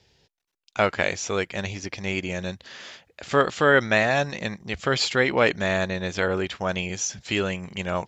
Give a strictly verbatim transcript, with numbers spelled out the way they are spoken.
Okay, so like, and he's a Canadian, and for for a man in for a straight white man in his early twenties, feeling, you know,